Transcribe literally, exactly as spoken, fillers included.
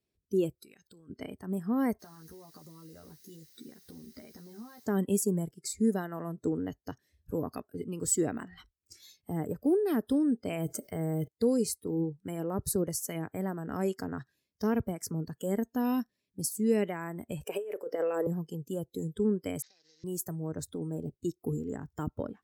tiettyjä tunteita. Me haetaan ruokavaliolla tiettyjä tunteita. Me haetaan esimerkiksi hyvän olon tunnetta ruoka, niin kuin syömällä. Ja kun nämä tunteet toistuu meidän lapsuudessa ja elämän aikana tarpeeksi monta kertaa, me syödään, ehkä herkutellaan johonkin tiettyyn tunteeseen, niin niistä muodostuu meille pikkuhiljaa tapoja.